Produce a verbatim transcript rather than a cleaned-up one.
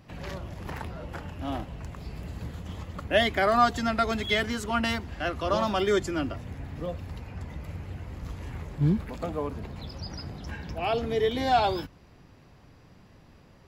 రే corona వచ్చిందంట, కొంచెం care తీసుకోండి. కరోనా మళ్ళీ వచ్చిందంట. వాళ్ళు మీరు వెళ్ళి